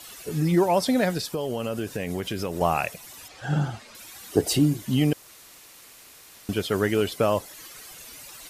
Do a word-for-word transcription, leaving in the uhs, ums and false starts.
You're also going to have to spell one other thing, which is a lie. The T. You know, just a regular spell.